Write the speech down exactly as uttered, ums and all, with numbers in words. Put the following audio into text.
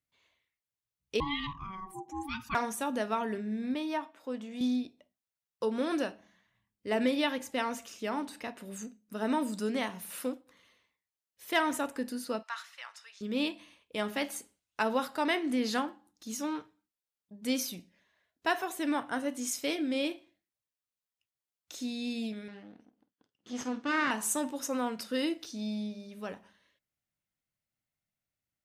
Et euh, vous pouvez faire en sorte d'avoir le meilleur produit au monde, la meilleure expérience client, en tout cas pour vous. Vraiment vous donner à fond. Faire en sorte que tout soit parfait, entre guillemets. Et en fait, avoir quand même des gens qui sont déçus. Pas forcément insatisfaits, mais qui qui sont pas à cent pour cent dans le truc, qui... voilà.